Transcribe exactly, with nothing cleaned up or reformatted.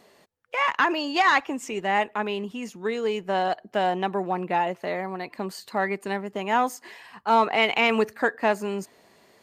Yeah, I mean, yeah, I can see that. I mean, he's really the the number one guy there when it comes to targets and everything else. Um, and and with Kirk Cousins